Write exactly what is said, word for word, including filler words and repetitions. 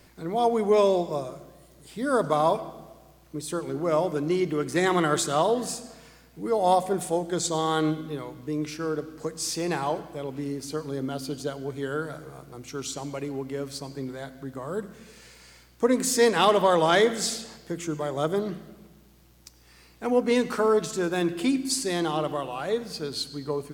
And while we will uh, hear about, we certainly will, the need to examine ourselves, we'll often focus on, you know, being sure to put sin out. That'll be certainly a message that we'll hear. I'm sure somebody will give something to that regard. Putting sin out of our lives, pictured by Levin. And we'll be encouraged to then keep sin out of our lives as we go through